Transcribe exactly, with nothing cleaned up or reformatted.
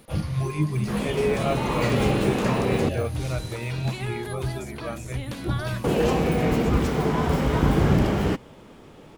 Muri buri karere hatoranyijwe umurenge wagaragayemo ibibazo bibangamiye ubukungu